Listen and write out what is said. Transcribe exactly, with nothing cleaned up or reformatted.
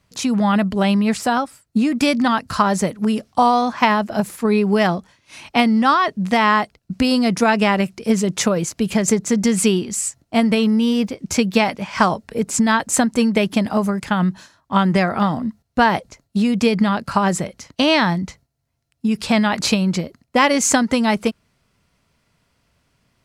You want to blame yourself? You did not cause it. We all have a free will. And not that being a drug addict is a choice, because it's a disease and they need to get help. It's not something they can overcome on their own. But you did not cause it, and you cannot change it. That is something I think